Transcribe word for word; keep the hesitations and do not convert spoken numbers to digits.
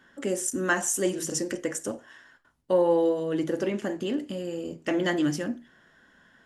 que es más la ilustración que el texto, o literatura infantil, eh, también animación.